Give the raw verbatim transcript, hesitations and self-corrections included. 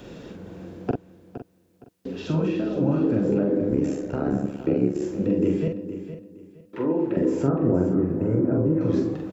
Social workers like Miss Tan face the defense prove that someone is being abused.